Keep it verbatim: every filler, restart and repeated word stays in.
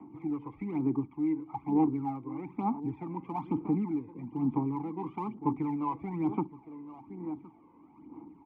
filosofía de construir a favor de la naturaleza, de ser mucho más sostenible en cuanto a los recursos, porque la innovación y la sociedad